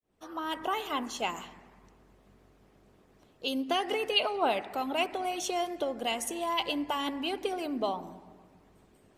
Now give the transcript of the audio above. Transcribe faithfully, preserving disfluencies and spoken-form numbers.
Ahmad Raihansyah. Integrity Award. Congratulations to Gracia Intan Beauty Limbong.